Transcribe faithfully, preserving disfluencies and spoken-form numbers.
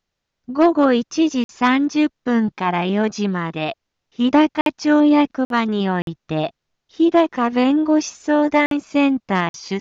ごごいちじさんじゅっぷんからよじまで、日高町役場において、日高弁護士相談センター主